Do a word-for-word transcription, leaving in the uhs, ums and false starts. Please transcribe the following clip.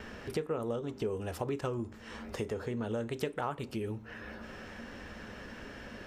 Chức rất là lớn ở trường là phó bí thư. Thì từ khi mà lên cái chức đó thì kiểu